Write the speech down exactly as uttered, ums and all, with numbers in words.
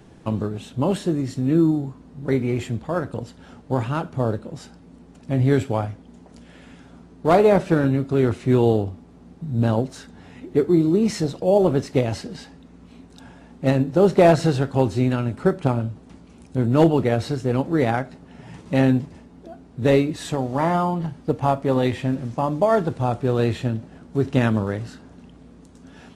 numbers. Most of these new radiation particles were hot particles, and here's why. Right after a nuclear fuel melts, it releases all of its gases, and those gases are called xenon and krypton. They're noble gases, they don't react, and they surround the population and bombard the population with gamma rays.